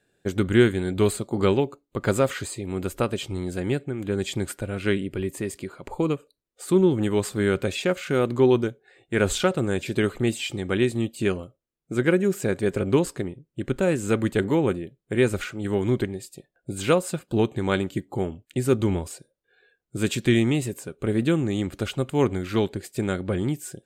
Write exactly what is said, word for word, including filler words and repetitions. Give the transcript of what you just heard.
Между бревен и досок уголок, показавшийся ему достаточно незаметным для ночных сторожей и полицейских обходов, сунул в него свое отощавшее от голода и расшатанное четырехмесячной болезнью тело, загородился от ветра досками и, пытаясь забыть о голоде, резавшем его внутренности, сжался в плотный маленький ком и задумался. За четыре месяца, проведенные им в тошнотворных желтых стенах больницы,